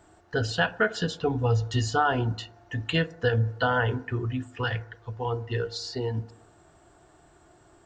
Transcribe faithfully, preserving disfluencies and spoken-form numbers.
The separate system was designed to give them time to reflect upon their sins.